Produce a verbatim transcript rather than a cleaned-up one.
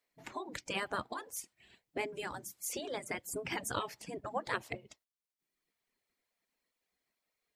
Punkt, der bei uns, wenn wir uns Ziele setzen, ganz oft hinten runterfällt.